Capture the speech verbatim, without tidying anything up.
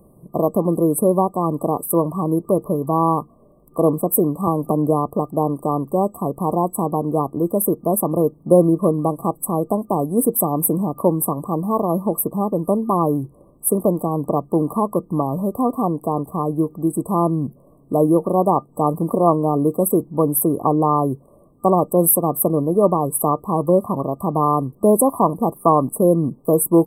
รัฐมนตรีช่วยว่าการกระทรวงพาณิชย์เปิดเผยว่ากรมทรัพย์สินทางปัญญาผลักดันการแก้ไขพระราชบัญญัติลิขสิทธิ์ได้สำเร็จโดยมีผลบังคับใช้ตั้งแต่ยี่สิบสามสิงหาคมสองพันห้าร้อยหกสิบห้าเป็นต้นไปซึ่งเป็นการปรับปรุงข้อกฎหมายให้เท่าทันการค้ายุคดิจิทัลและยกระดับการคุ้มครองงานลิขสิทธิ์บนสื่อออนไลน์ตลอดจนสนับสนุนนโยบายซอฟต์พาวเวอร์ของรัฐบาลโดยเจ้าของแพลตฟอร์มเช่น Facebook